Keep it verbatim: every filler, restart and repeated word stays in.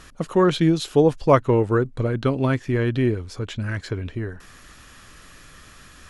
Of course, he is full of pluck over it, but I don't like the idea of such an accident here.